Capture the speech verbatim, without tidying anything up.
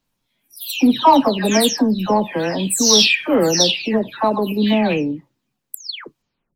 She thought of the merchant's daughter, and she was sure that she had probably married.